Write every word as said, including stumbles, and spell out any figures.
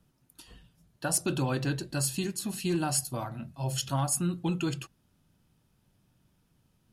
Das bedeutet, dass viel zu viel Lastwagen auf Straßen und durch